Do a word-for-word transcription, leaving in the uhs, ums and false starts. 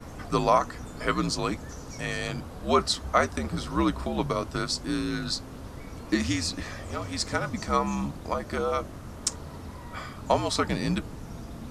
the lock, Heaven's Lake. And what's I think is really cool about this is he's, you know, he's kind of become like a, almost like an ind